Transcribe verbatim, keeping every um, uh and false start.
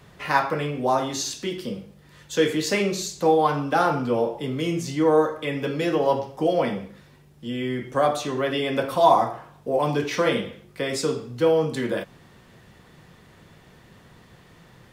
happening while you're speaking. So if you're saying sto andando, it means you're in the middle of going. You perhaps you're already in the car or on the train. Okay, so don't do that.